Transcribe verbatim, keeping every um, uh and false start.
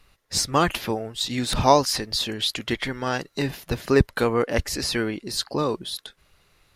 Smartphones use Hall sensors to determine if the flip cover accessory is closed.